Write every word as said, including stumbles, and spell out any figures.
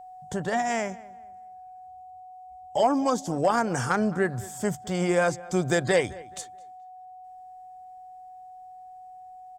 Today, almost one hundred fifty years to the date,